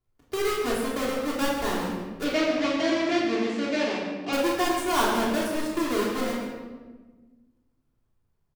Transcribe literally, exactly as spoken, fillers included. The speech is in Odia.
ତୁମେ ଖସି ପଡ଼ୁଥିବା ସ୍ଥାନ ଏବଂ ଭଣ୍ଡାରର ଜିନିଷ ଦ୍ୱାରା ଅଧିକାଂଶ ଆଘାତ ସୃଷ୍ଟି ହୋଇଥାଏ।